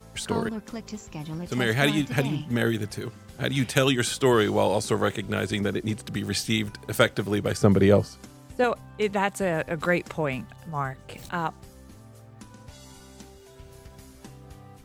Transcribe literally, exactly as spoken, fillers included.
story. Or click to schedule a so, Mary, how do you today. how do you marry the two? How do you tell your story while also recognizing that it needs to be received effectively by somebody else? So it, that's a, a great point, Mark. Uh,